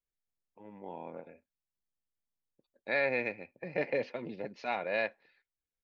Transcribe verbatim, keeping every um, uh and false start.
Commuovere. Eh, eh, fammi pensare, eh.